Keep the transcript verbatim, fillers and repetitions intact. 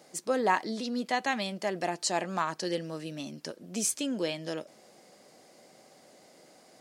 Hezbollah limitatamente al braccio armato del movimento, distinguendolo